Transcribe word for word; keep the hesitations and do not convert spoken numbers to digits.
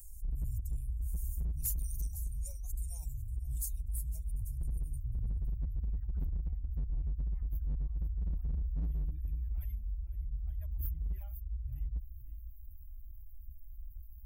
Nosotros nos tenemos que cuidar más que nadie, y eso le puedo asegurar que los protocolos los cumplimos. Hay, hay la posibilidad de